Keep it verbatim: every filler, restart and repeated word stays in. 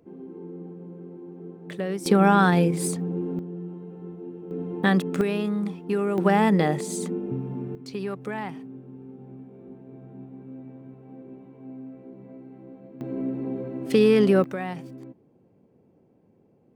Close your eyes and bring your awareness to your breath. Feel your breath